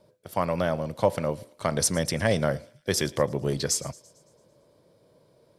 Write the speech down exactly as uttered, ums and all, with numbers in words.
the final nail in the coffin of kind of cementing, hey, no, this is probably just a